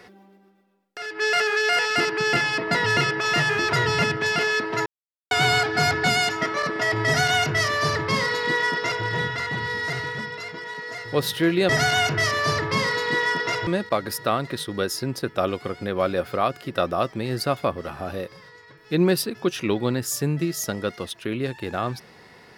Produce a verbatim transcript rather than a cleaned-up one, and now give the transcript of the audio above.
Australia में पाकिस्तान के सूबा सिंध से ताल्लुक़ रखने वाले अफराद की तादाद में इजाफा हो रहा है। इनमें से कुछ लोगों ने सिंधी संगत ऑस्ट्रेलिया के नाम